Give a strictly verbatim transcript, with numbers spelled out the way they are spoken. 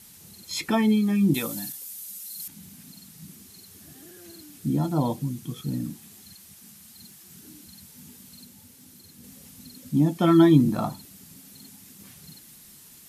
視界にいないんだよね。嫌だわ、ほんとそういうの。見当たらないんだ。